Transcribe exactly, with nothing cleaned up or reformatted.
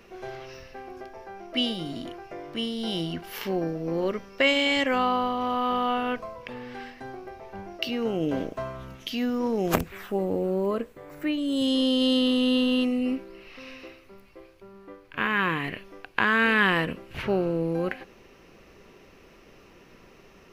P. P for parrot. Q. Q for queen. R. R for